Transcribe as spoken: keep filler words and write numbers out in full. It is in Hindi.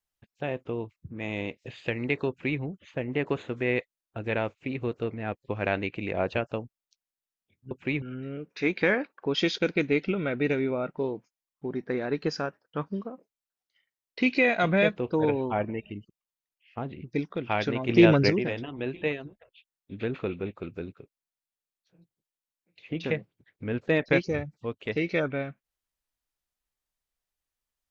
ऐसा है तो मैं संडे को फ्री हूँ। संडे को सुबह अगर आप फ्री हो तो मैं आपको हराने के लिए आ जाता हूँ। तो फ्री हो? हम्म, ठीक है। कोशिश करके देख लो, मैं भी रविवार को पूरी तैयारी के साथ रहूंगा। ठीक है ठीक है, अभय, तो तो फिर हारने के लिए, हाँ जी, बिल्कुल हारने के लिए चुनौती आप रेडी मंजूर है। रहना, मिलते हैं हम। बिल्कुल बिल्कुल बिल्कुल। ठीक है, चलो, मिलते हैं फिर। ठीक है। ओके। ठीक है अभय।